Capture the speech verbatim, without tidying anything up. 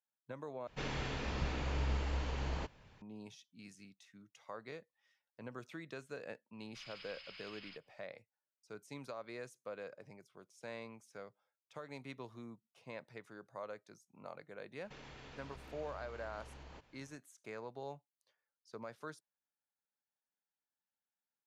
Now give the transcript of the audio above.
Number one, niche easy to target? And number three, does the niche have the ability to pay? So it seems obvious, but it, I think it's worth saying. So targeting people who can't pay for your product is not a good idea. Number four, I would ask, is it scalable? So my first